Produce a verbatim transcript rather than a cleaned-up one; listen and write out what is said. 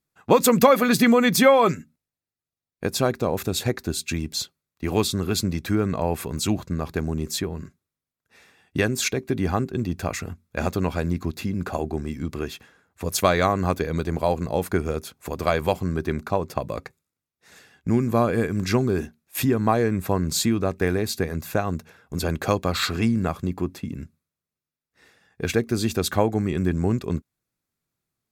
»Wo zum Teufel ist die Munition?« Er zeigte auf das Heck des Jeeps. Die Russen rissen die Türen auf und suchten nach der Munition. Jens steckte die Hand in die Tasche. Er hatte noch ein Nikotin-Kaugummi übrig. Vor zwei Jahren hatte er mit dem Rauchen aufgehört, vor drei Wochen mit dem Kautabak. Nun war er im Dschungel, vier Meilen von Ciudad del Este entfernt, und sein Körper schrie nach Nikotin. Er steckte sich das Kaugummi in den Mund und